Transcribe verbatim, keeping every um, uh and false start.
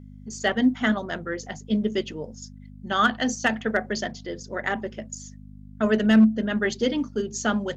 the seven panel members as individuals, not as sector representatives or advocates. However, the, mem- the members did include some with